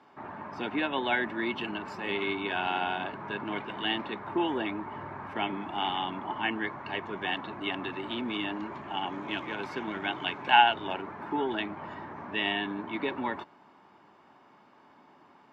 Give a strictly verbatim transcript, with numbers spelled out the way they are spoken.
So if you have a large region of, say, uh, the North Atlantic cooling from um, a Heinrich type event at the end of the Eemian, um, you know, if you have a similar event like that, a lot of cooling, then you get more